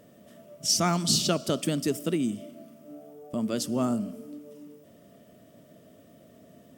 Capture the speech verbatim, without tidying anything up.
Psalms chapter twenty-three, from verse one.